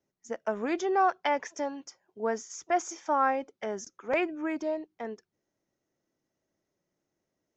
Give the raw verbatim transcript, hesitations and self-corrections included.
The original extent was specified as Great Britain and